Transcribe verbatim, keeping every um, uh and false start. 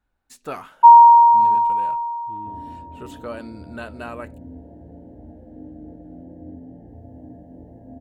Ni vet vad det är. Mm. Så ska en nä- nära